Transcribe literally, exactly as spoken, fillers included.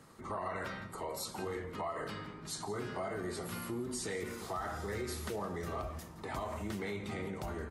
product called Squid Butter. Squid Butter is a food-safe, plant-based formula to help you maintain all your